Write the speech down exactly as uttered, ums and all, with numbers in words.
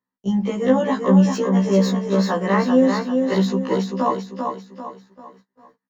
Integró las comisiones de Asuntos Agrarios, Presupuesto,